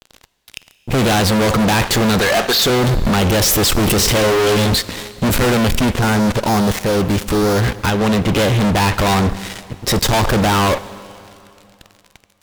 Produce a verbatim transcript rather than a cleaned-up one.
Hey guys, and welcome back to another episode. My guest this week is Taylor Williams. You've heard him a few times on the show before. I wanted to get him back on to talk about